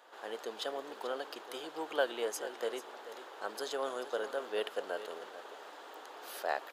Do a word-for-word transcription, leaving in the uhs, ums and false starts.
आणि तुमच्यामधून कोणाला कितीही भूक लागली असेल तरी आमचं जेवण होईपर्यंत वेट करणार तुम्ही. फॅक्ट.